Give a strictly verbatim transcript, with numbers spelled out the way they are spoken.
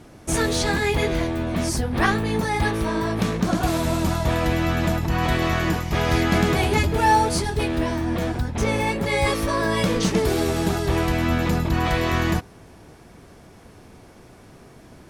Sun shining, surround me when I'm far from home. And may I grow to be proud, dignified and true.